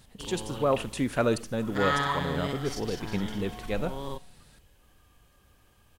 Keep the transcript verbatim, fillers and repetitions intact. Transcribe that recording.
It's just as well for two fellows to know the worst of one another before they begin to live together.